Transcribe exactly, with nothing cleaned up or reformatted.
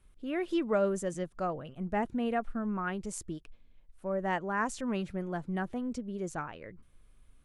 Here he rose as if going, and Beth made up her mind to speak, for that last arrangement left nothing to be desired.